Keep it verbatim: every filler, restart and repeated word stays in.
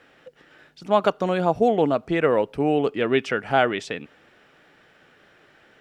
Sitten mä oon kattonut ihan hulluna Peter O'Toole ja Richard Harrisin